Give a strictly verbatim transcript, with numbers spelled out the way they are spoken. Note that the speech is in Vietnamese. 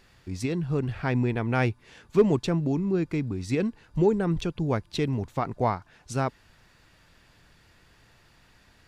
bưởi diễn hơn hai mươi năm nay. Với một trăm bốn mươi cây bưởi diễn, mỗi năm cho thu hoạch trên một vạn quả, giá